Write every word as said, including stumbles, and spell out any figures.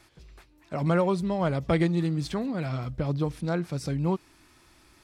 Alors malheureusement, elle n'a pas gagné l'émission, elle a perdu en finale face à une autre.